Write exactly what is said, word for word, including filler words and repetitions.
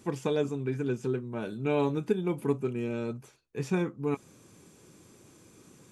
Forzar la sonrisa le sale mal. No, no he tenido la oportunidad. Esa, bueno,